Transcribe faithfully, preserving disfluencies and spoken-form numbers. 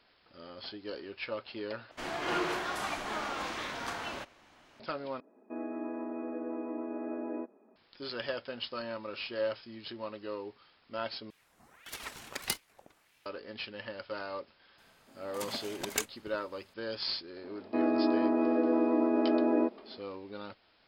Uh, so you got your chuck here. Time you want. This is a half inch diameter shaft. You usually want to go maximum about an inch and a half out, or else if you keep it out like this, it would be unstable. So we're gonna